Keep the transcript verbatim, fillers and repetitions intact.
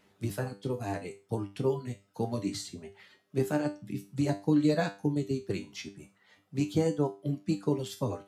vi farà trovare poltrone comodissime, vi, farà, vi, vi accoglierà come dei principi. Vi chiedo un piccolo sforzo.